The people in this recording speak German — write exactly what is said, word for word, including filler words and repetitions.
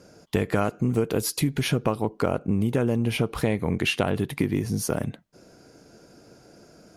Der Garten wird als typischer Barockgarten niederländischer Prägung gestaltet gewesen sein.